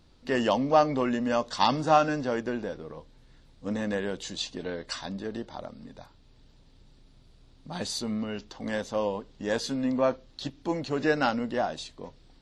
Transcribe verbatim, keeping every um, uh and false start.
영광 돌리며 감사하는 저희들 되도록 은혜 내려 주시기를 간절히 바랍니다. 말씀을 통해서 예수님과 기쁜 교제 나누게 하시고